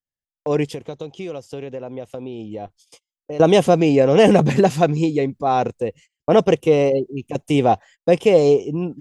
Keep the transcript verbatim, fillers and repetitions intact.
Ho ricercato anch'io la storia della mia famiglia. E la mia famiglia non è una bella famiglia in parte, ma non perché è cattiva, perché, mhmm,